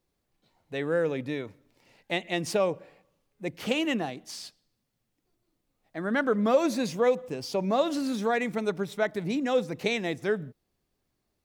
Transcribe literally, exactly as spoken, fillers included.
They rarely do. And, and so the Canaanites, and remember, Moses wrote this. So Moses is writing from the perspective, he knows the Canaanites, they're